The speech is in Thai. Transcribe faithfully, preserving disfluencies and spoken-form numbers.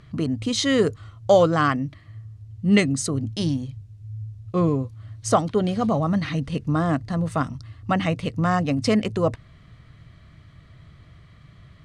บินที่ชื่อโอลานหนึ่งสิบอี เออสองตัวนี้เขาบอกว่ามันไฮเทคมากท่านผู้ฟังมันไฮเทคมากอย่างเช่นไอตัว